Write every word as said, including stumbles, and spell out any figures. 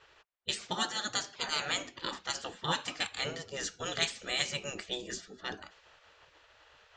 Ich fordere das Parlament auf das sofortige Ende dieses unrechtmäßigen Krieges zu verlangen.